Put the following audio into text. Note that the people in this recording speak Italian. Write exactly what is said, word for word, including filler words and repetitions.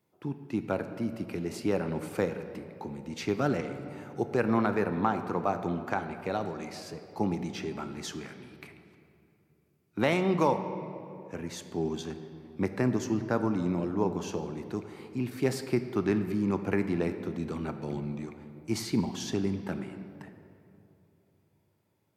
Tutti i partiti che le si erano offerti, come diceva lei, o per non aver mai trovato un cane che la volesse, come dicevano le sue amiche. «Vengo!» rispose, mettendo sul tavolino al luogo solito il fiaschetto del vino prediletto di Don Abbondio, e si mosse lentamente.